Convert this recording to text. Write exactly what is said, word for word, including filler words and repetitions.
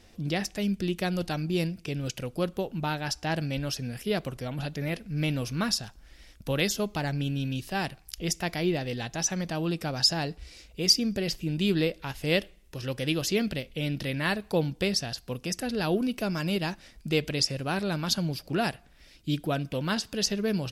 ya está implicando también que nuestro cuerpo va a gastar menos energía porque vamos a tener menos masa. Por eso, para minimizar esta caída de la tasa metabólica basal, es imprescindible hacer, pues lo que digo siempre, entrenar con pesas, porque esta es la única manera de preservar la masa muscular. Y cuanto más preservemos